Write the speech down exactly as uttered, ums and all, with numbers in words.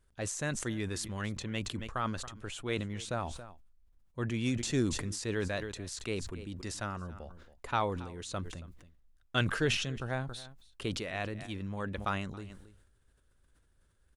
I sent for you this morning to make you promise to persuade him yourself. Or do you too consider that to escape would be dishonorable, cowardly, or something? Unchristian, perhaps? Katya added, even more defiantly.